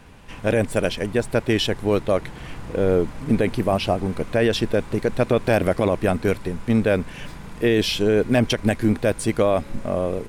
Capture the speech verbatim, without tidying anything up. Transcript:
Rendszeres egyeztetések voltak, minden kívánságunkat teljesítették, tehát a tervek alapján történt minden, és nem csak nekünk tetszik a, a